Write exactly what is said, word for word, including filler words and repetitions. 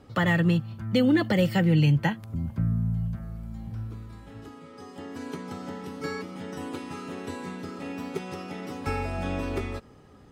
separarme de una pareja violenta?